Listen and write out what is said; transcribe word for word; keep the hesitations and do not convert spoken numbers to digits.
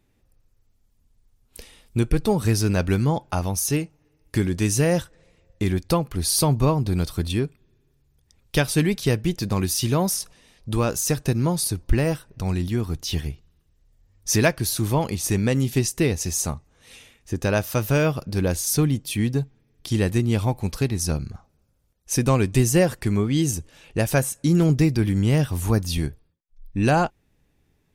Ne peut-on raisonnablement avancer que le désert est le temple sans bornes de notre Dieu? Car celui qui habite dans le silence doit certainement se plaire dans les lieux retirés. C'est là que souvent il s'est manifesté à ses saints. C'est à la faveur de la solitude qu'il a daigné rencontrer les hommes. C'est dans le désert que Moïse, la face inondée de lumière, voit Dieu. Là,